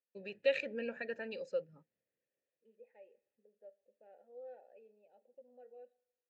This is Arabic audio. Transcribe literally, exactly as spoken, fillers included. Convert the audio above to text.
وبيتاخد منه حاجة تانية قصادها. دي حقيقة بالظبط، فهو يعني اعتقد هم اربعة